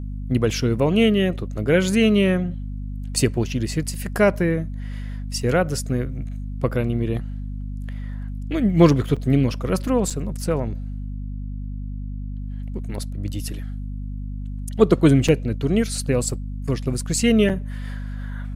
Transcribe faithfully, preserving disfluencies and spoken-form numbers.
Небольшое волнение, тут награждение. Все получили сертификаты, все радостные, по крайней мере. Ну, может быть, кто-то немножко расстроился, но в целом вот у нас победители. Вот такой замечательный турнир состоялся в прошлое воскресенье.